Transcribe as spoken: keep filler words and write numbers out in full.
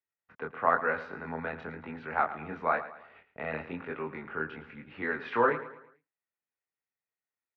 the progress and the momentum and things that are happening in his life. And I think that it'll be encouraging for you to hear the story.